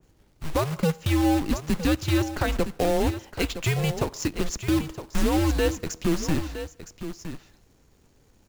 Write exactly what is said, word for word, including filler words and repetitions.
Bunker fuel is the dirtiest kind of ore, extremely toxic when spilled, no less explosive.